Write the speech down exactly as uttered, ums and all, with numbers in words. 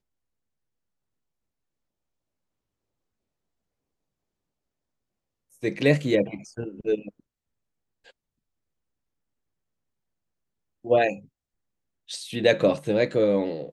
C'est clair qu'il y a quelque chose de... Ouais, je suis d'accord. C'est vrai qu'on